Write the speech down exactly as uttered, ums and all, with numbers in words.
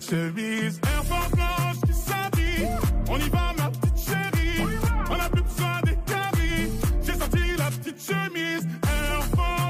Chemise Air Force blanche qui scintille. On y va ma petite chérie. On a plus besoin des caries. J'ai sorti la petite chemise Air Force.